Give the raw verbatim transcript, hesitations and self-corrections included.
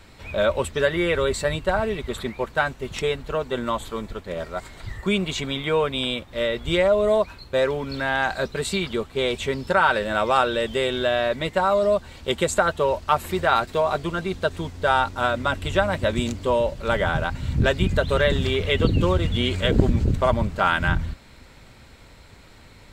eh, ospedaliero e sanitario di questo importante centro del nostro entroterra. quindici milioni eh, di euro per un eh, presidio che è centrale nella valle del Metauro e che è stato affidato ad una ditta tutta eh, marchigiana che ha vinto la gara, la ditta Torelli e Dottori di eh, Tramontana.